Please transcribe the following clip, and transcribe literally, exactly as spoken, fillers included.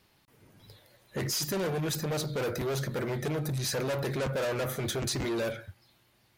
Existen algunos sistemas operativos que permiten utilizar la tecla para una función similar.